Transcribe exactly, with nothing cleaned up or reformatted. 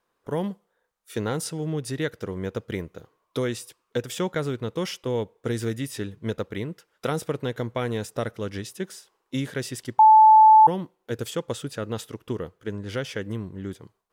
Пром — финансовому директору Метапринта. То есть это все указывает на то, что производитель Метапринт, транспортная компания Stark Logistics и их российский Пром — это все, по сути, одна структура, принадлежащая одним людям.